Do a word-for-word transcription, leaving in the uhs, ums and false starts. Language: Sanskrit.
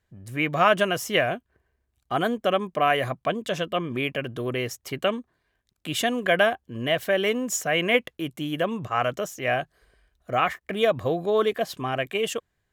द्विभाजनस्य अनन्तरं प्रायः पञ्चशतं मीटर् दूरे स्थितं किशन्गढ नेफेलिन् सैनैट् इतीदं भारतस्य राष्ट्रियभौगोलिकस्मारकेषु